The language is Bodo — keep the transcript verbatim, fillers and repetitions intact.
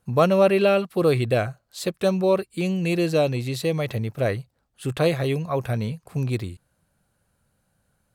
बनवारीलाल पुरोहितआ सेप्टेम्बर इं नैरोजा नैजिसे मायथाइनिफ्राय जुथाइ हायुं आवथानि खुंगिरि।